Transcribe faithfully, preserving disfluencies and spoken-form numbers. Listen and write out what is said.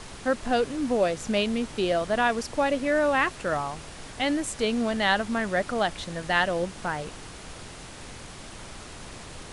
Her potent voice made me feel that I was quite a hero after all, and the sting went out of my recollection of that old fight.